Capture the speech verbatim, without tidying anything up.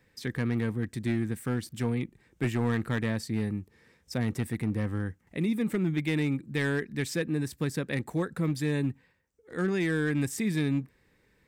are coming over to do the first joint Bajoran-Cardassian scientific endeavor. And even from the beginning, they're they're setting this place up, and Quark comes in earlier in the season.